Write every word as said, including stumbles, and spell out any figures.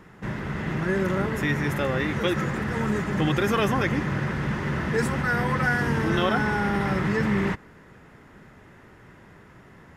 Sí, sí, he estado ahí. Está, está como tres horas, ¿no? ¿De aquí? Es una hora. ¿Una hora? Diez minutos.